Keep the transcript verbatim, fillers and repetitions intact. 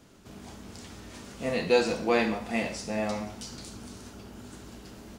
and it doesn't weigh my pants down.